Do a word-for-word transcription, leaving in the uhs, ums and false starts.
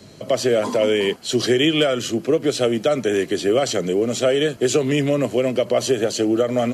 Capaz hasta de sugerirle a sus propios habitantes de que se vayan de Buenos Aires, esos mismos no fueron capaces de asegurarnos